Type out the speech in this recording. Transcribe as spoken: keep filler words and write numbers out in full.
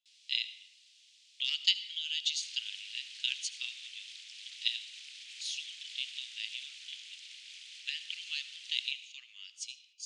Toate înregistrările cărți audio .eu sunt din domeniul public. Pentru mai multe informații,